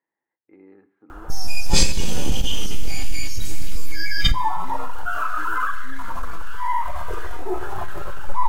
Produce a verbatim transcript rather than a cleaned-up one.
es la